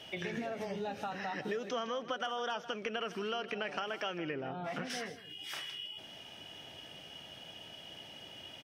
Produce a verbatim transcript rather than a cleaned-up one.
नहीं तो हमें पता बा रास्ता में कितना रसगुल्ला और कितना खाना का मिलेला।